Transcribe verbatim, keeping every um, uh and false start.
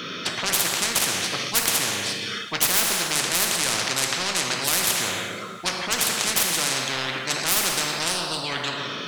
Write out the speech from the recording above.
Persecutions, afflictions, which happened to me at Antioch and Iconium and Lystra, what persecutions I endured, and out of them all of the Lord